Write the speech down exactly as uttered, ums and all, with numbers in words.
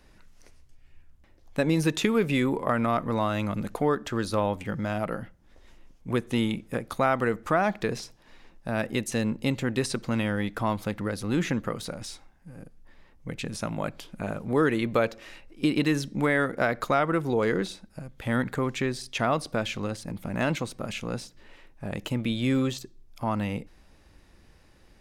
That means the two of you are not relying on the court to resolve your matter. With the uh, collaborative practice, uh, it's an interdisciplinary conflict resolution process, uh, which is somewhat uh, wordy, but it, it is where uh, collaborative lawyers, uh, parent coaches, child specialists, and financial specialists uh, can be used on a